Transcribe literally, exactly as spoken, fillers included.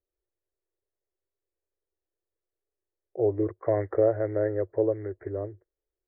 Olur kanka, hemen yapalım bir plan.